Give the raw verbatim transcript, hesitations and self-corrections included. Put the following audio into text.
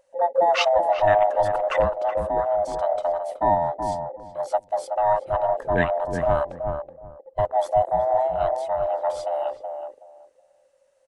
A portion of the head was contracted for an instant in its folds, as if the spirit had inclined its head. It was the only answer he received.